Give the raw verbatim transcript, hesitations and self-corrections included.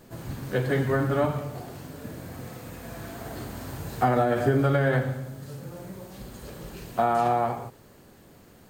este encuentro, agradeciéndole a